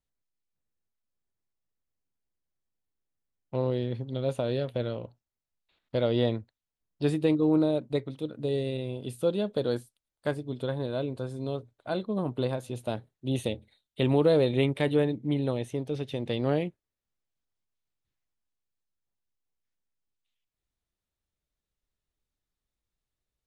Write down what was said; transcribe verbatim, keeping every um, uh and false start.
Uy, no la sabía, pero, pero bien. Yo sí tengo una de cultura, de historia, pero es casi cultura general, entonces no, algo compleja sí está. Dice, el muro de Berlín cayó en mil novecientos ochenta y nueve.